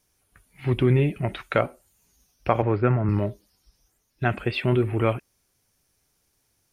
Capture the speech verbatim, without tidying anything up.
Vous donnez, en tout cas, par vos amendements, l'impression de vouloir